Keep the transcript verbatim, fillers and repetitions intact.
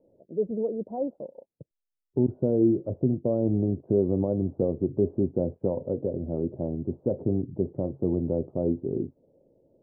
this is what you pay for. Also, I think Bayern need to remind themselves that this is their shot at getting Harry Kane. The second this transfer window closes,